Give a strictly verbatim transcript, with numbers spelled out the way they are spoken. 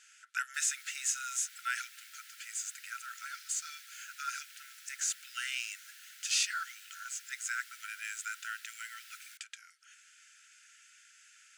they're missing pieces, and I helped them put the pieces together. I also uh, helped them explain to shareholders exactly what it is that they're doing or looking to do.